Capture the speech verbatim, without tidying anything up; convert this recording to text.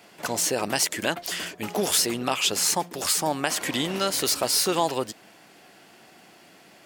Cancer masculin, une course et une marche cent pour cent masculine, ce sera ce vendredi.